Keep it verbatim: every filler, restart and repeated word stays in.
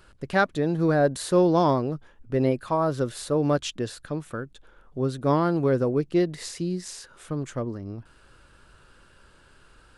The captain, who had so long been a cause of so much discomfort, was gone where the wicked cease from troubling.